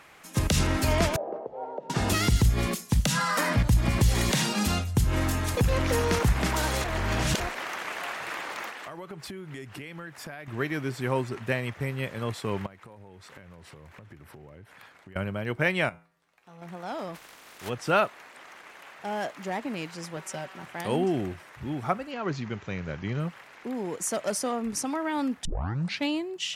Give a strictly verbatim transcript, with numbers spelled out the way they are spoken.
Welcome to Gamer Tag Radio. This is your host, Danny Pena, and also my co-host, and also my beautiful wife, Rihanna Emmanuel Pena. Hello, hello. What's up? Uh, Dragon Age is what's up, my friend. Oh, ooh, how many hours have you been playing that? Do you know? Ooh, so so I'm somewhere around one change.